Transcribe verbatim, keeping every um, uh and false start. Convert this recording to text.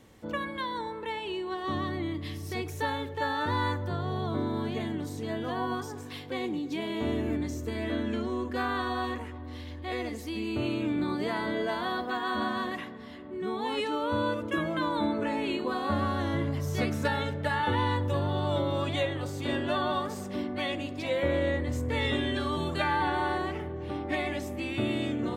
Otro nombre igual se exaltado y en los cielos ven y llena este lugar. Eres digno de alabar, no hay otro nombre igual. Se exaltado y en los cielos ven y llena este lugar. Eres digno